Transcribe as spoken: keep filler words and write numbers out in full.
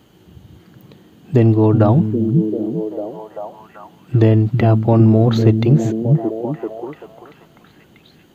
then go down, then tap on more settings,